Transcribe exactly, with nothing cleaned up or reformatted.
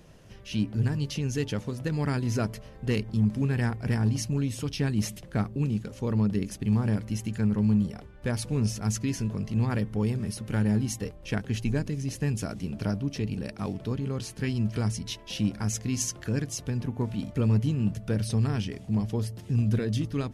Și în anii cincizeci a fost demoralizat de impunerea realismului socialist ca unică formă de exprimare artistică în România. Pe ascuns a scris în continuare poeme suprarealiste și a câștigat existența din traducerile autorilor străini clasici și a scris cărți pentru copii, plămădind personaje cum a fost îndrăgitul